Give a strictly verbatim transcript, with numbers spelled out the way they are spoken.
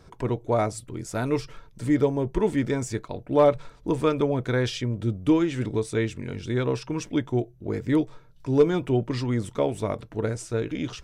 que parou quase dois anos devido a uma providência cautelar, levando a um acréscimo de dois vírgula seis milhões de euros, como explicou o edil, que lamentou o prejuízo causado por essa irresponsabilidade.